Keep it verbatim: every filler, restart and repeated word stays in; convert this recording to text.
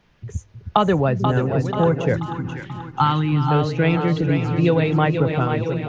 otherwise known as torture. Ali is no stranger to these V O A microphones.